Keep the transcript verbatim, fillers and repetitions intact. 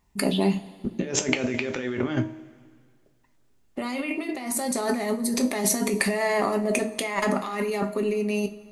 कर रहा है। ऐसा क्या दिख गया प्राइवेट में? प्राइवेट में पैसा ज्यादा है, मुझे तो पैसा दिख रहा है, और मतलब कैब आ रही है आपको लेने।